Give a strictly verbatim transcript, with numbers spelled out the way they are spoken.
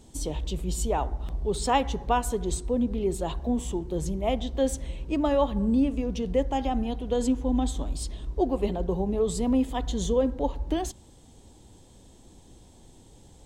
Artificial. O site passa a disponibilizar consultas inéditas e maior nível de detalhamento das informações. O governador Romeu Zema enfatizou a importância